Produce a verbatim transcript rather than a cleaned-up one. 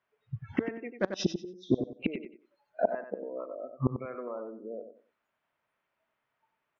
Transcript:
twenty passengers were killed and over one hundred were injured.